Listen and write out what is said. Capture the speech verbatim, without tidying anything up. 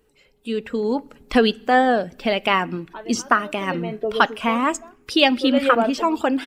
YouTube Twitter Telegram Instagram Podcast เพียงพิมพ์คำที่ช่องค้น